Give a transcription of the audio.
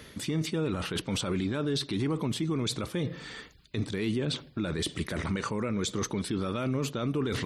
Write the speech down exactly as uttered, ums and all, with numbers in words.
Ciencia de las responsabilidades que lleva consigo nuestra fe, entre ellas la de explicarla mejor a nuestros conciudadanos dándoles